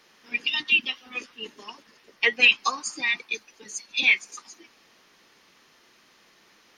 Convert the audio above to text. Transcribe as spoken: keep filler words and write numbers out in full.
There were twenty different people, and they all said it was his.